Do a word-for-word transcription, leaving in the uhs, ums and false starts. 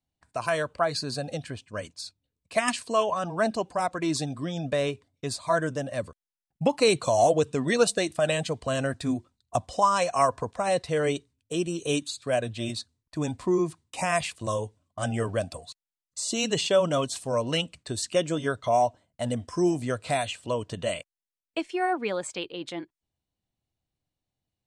the higher prices and interest rates. Cash flow on rental properties in Green Bay is harder than ever. Book a call with the Real Estate Financial Planner to apply our proprietary eighty-eight strategies to improve cash flow on your rentals. See the show notes for a link to schedule your call and improve your cash flow today. If you're a real estate agent